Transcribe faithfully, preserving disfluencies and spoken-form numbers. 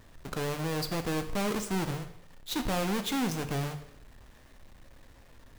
The girl knows mother probably is leaving. She probably would choose the girl.